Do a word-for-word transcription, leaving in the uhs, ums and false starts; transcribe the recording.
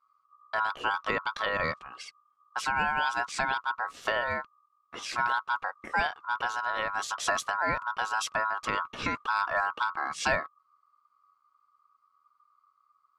And it can't do potatoes. So we wasn't serial number four. Serial number three representative is success the root of business movement to impute on error number four.